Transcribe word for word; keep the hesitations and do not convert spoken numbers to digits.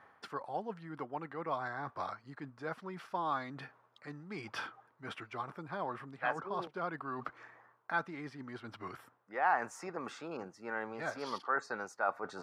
For all of you that want to go to I A P A, you can definitely find and meet Mister Jonathan Howard from the That's Howard cool. Hospitality Group at the A Z Amusements booth. Yeah, and see the machines, you know what I mean? Yes. See them in person and stuff, which is